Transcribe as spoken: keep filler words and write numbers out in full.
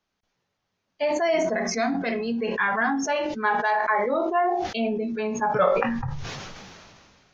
Esa distracción permite a Ramsay matar a Luther en defensa propia.